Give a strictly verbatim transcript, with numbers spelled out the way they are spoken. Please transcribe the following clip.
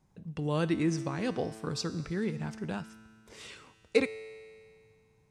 blood is viable for a certain period after death. It